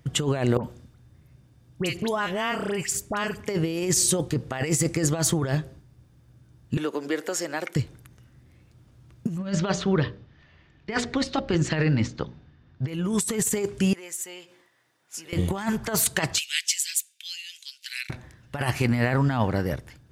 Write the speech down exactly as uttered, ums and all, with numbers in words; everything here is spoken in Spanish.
mucho, Galo, que tú agarres parte de eso que parece que es basura y lo conviertas en arte. No es basura. ¿Te has puesto a pensar en esto? Del úsese, tírese, sí. Y de cuántos cachivaches has podido encontrar para generar una obra de arte.